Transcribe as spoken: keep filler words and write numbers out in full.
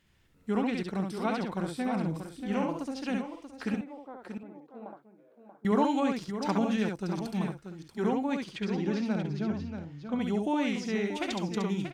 이런 게 이제 그런 두 가지 역할을 수행하는 거거든요. 이런 것도 사실은 그, 그, 이런 거에 자본주의 어떤 유통망 이런 거에 기초해서 이루어진다는 거죠. 그러면 요거의 이제 최정점이